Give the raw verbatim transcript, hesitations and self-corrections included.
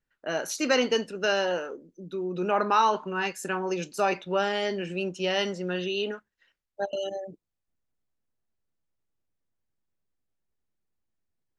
Uh, se estiverem dentro da, do, do normal, que não é? Que serão ali os dezoito anos, vinte anos, imagino.